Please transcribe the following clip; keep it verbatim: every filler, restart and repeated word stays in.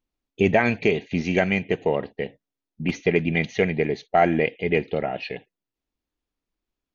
Ed anche fisicamente forte, viste le dimensioni delle spalle e del torace.